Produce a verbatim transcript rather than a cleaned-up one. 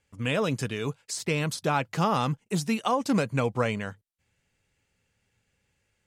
Mailing to do, Stamps dot com is the ultimate no-brainer.